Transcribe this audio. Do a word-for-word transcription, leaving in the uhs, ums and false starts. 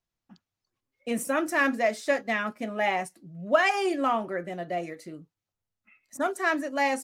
And sometimes that shutdown can last way longer than a day or two. Sometimes it lasts